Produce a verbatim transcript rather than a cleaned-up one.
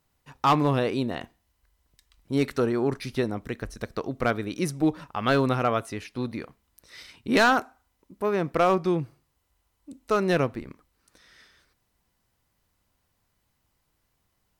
a mnohé iné. Niektorí určite napríklad si takto upravili izbu a majú nahrávacie štúdio. Ja poviem pravdu, to nerobím.